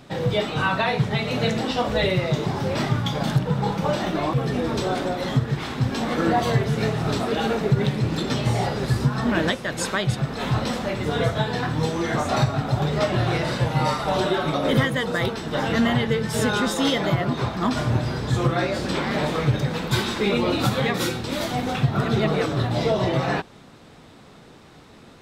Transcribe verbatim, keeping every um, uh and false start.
Yeah, guys, I need a push of the... Oh, I like that spice. It has that bite, and then it is citrusy at the end. No? Yep. Yep, yep, yep.